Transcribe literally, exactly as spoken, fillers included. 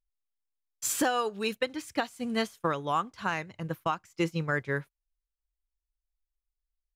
So we've been discussing this for a long time, and the Fox Disney merger